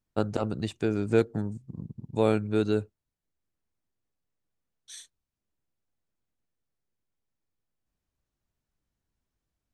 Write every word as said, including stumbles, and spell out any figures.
man damit nicht bewirken wollen würde.